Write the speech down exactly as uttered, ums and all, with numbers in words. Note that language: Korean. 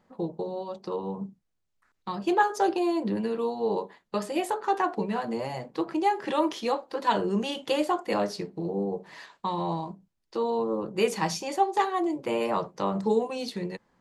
보고 또 어, 희망적인 눈으로 그것을 해석하다 보면은 또 그냥 그런 기억도 다 의미 있게 해석되어지고 어, 또 내 자신이 성장하는데 어떤 도움이 주는